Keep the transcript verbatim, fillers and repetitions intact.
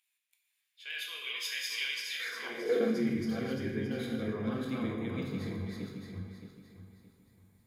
Sensual,